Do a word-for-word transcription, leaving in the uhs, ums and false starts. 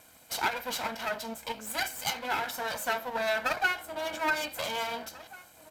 artificial intelligence exists, and there are some self-aware robots and androids, and